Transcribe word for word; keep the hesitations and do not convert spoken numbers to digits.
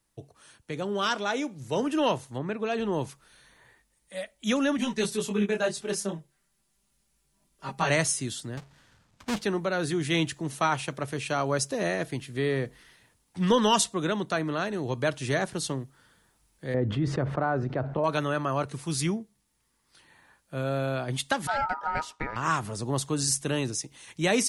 Pegar um ar lá e vamos de novo, vamos mergulhar de novo. É, e eu lembro de um texto sobre liberdade de expressão. Aparece isso, né? A gente tem no Brasil gente com faixa para fechar o S T F, a gente vê... No nosso programa, o Timeline, o Roberto Jefferson é, disse a frase que a toga não é maior que o fuzil. Uh, a gente tá vendo palavras, algumas coisas estranhas, assim. E aí